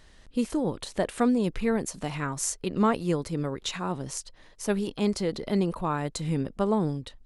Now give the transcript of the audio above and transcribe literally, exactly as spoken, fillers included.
He thought that from the appearance of the house it might yield him a rich harvest, so he entered and inquired to whom it belonged.